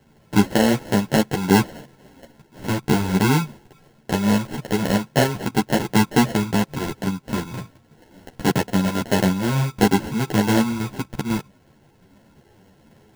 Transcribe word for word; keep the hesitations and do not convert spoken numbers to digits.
bisa sampai tembus satu hari dengan kecepatan sekitar tujuh sampai delapan jam. Bagaimana caranya? Dari sini kalian masuk dulu.